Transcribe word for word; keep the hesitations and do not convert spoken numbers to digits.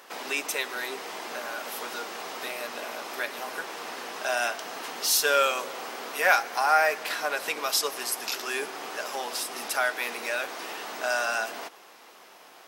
lead tambourine uh, for the band uh, Brett Yonker. Uh, so yeah, I kind of think of myself as the glue that holds the entire band together. Uh,